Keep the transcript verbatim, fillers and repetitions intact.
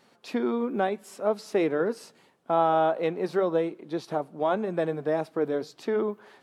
two nights of Seders. Uh, in Israel, they just have one, and then in the diaspora, there's two.